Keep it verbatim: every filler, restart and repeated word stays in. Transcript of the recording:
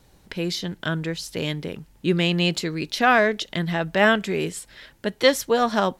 patient understanding. You may need to recharge and have boundaries, but this will help